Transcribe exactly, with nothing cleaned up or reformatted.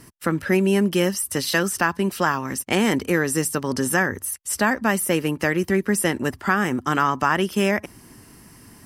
From premium gifts to show-stopping flowers and irresistible desserts, start by saving thirty-three percent with Prime on all body care.